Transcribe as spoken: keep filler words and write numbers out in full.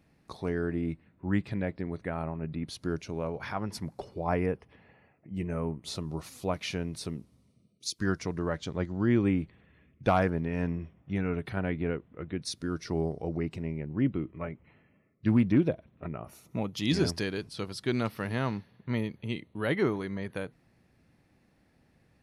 clarity, reconnecting with God on a deep spiritual level, having some quiet, you know, some reflection, some spiritual direction, like really diving in, you know, to kind of get a, a good spiritual awakening and reboot. Like, do we do that enough? Well, Jesus you know? did it. So if it's good enough for him, I mean, he regularly made that